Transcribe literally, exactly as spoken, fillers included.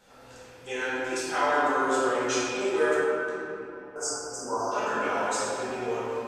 And these power inverters range anywhere from one hundred dollars depending on